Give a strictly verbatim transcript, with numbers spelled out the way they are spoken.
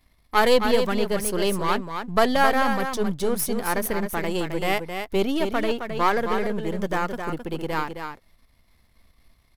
அரேபிய வணிகர் சுலைமான், பல்லாரா மற்றும் ஜூர்ஸின் அரசரின் படையை விட பெரிய படை பாலர்களிடம் இருந்ததாக குறிப்பிடுகிறார்.